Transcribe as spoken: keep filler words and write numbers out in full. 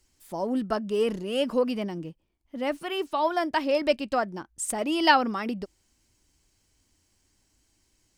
Foul ಬಗ್ಗೆ ರೇಗ್ ಹೋಗಿದೆ ನಂಗೆ! ರೆಫರಿ ಫೌಲ್ ಅಂತ ಹೇಳ್ಬೇಕಿತ್ತು ಅದ್ನ, ಸರಿಯಿಲ್ಲ ಅವ್ರ್ ಮಾಡಿದ್ದು.